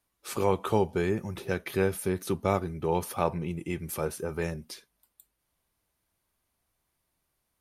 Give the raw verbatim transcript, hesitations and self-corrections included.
Frau Corbey und Herr Graefe zu Baringdorf haben ihn ebenfalls erwähnt.